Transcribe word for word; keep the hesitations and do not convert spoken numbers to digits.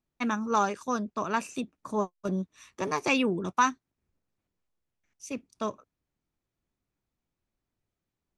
มั้งร้อยคนโต๊ะละสิบคนก็น่าจะอยู่แล้วปะสิบโต๊ะ